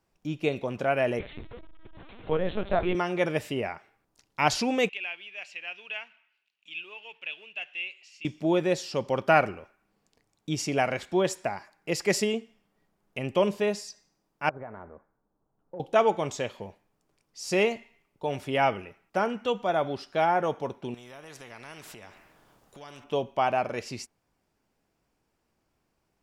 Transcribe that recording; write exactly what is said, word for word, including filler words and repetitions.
y que encontrara el éxito. Por eso Charlie Munger decía, asume que la vida será dura y luego pregúntate si puedes soportarlo. Y si la respuesta es que sí, entonces has ganado. Octavo consejo, sé confiable, tanto para buscar oportunidades de ganancia, cuanto para resistir